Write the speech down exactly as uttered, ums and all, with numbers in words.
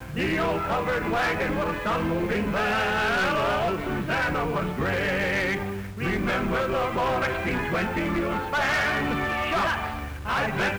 The old covered wagon was some moving van. Oh, Susanna was great. Remember the Rolex twenty mule span? Shucks, I bet